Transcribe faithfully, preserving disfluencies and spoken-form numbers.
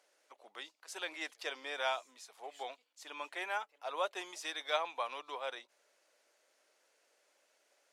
kubai kasalan ga yetcher mera misafo bon silman kaina alwata mi sai daga hamba no do hare